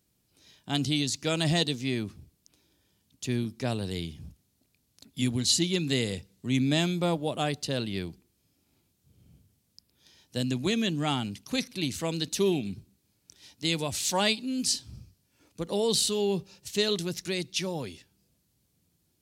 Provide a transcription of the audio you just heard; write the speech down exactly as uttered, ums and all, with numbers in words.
and he has gone ahead of you to Galilee. You will see him there. Remember what I tell you." Then the women ran quickly from the tomb. They were frightened, but also filled with great joy.